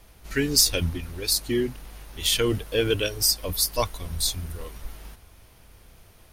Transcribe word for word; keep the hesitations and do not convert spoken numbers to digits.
Prince had been rescued, he showed evidence of Stockholm Syndrome.